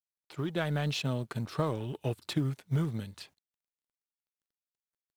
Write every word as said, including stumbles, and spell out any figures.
Three-dimensional control of tooth movement.